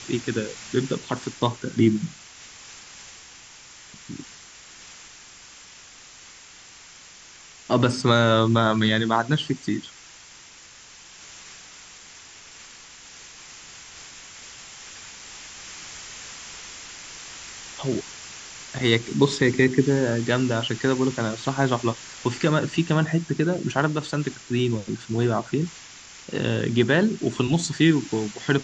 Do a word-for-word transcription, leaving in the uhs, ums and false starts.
ايه كده بيبدأ بحرف الطه تقريبا. اه بس ما, ما يعني ما عدناش فيه كتير. هو هي ك- بص هي كده كده جامدة، عشان كده بقولك أنا الصراحة عايز أروح لها. وفي كمان في كمان حتة كده مش عارف ده في سانت كاترين ولا في نويبع، عارفين؟ آه، جبال وفي النص فيه بحيرة